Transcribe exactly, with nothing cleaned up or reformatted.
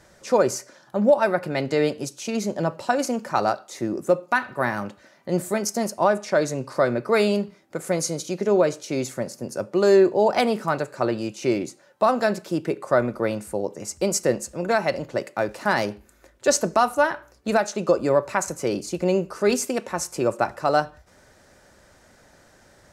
choice. And what I recommend doing is choosing an opposing colour to the background. And for instance, I've chosen chroma green, but for instance, you could always choose, for instance, a blue or any kind of colour you choose. But I'm going to keep it chroma green for this instance. I'm going to go ahead and click OK. Just above that, you've actually got your opacity. So you can increase the opacity of that colour